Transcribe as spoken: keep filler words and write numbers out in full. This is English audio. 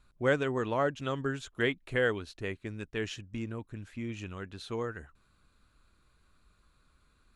Where there were large numbers, great care was taken that there should be no confusion or disorder.